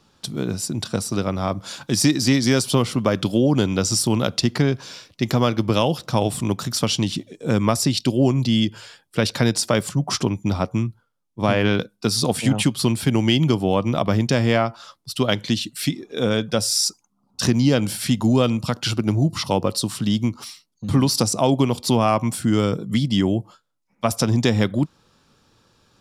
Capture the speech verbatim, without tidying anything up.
das Interesse daran haben. Ich sehe seh, seh das zum Beispiel bei Drohnen. Das ist so ein Artikel, den kann man gebraucht kaufen. Du kriegst wahrscheinlich äh, massig Drohnen, die vielleicht keine zwei Flugstunden hatten, weil das ist auf ja. YouTube so ein Phänomen geworden. Aber hinterher musst du eigentlich fi- äh, das trainieren, Figuren praktisch mit einem Hubschrauber zu fliegen, mhm. plus das Auge noch zu haben für Video, was dann hinterher gut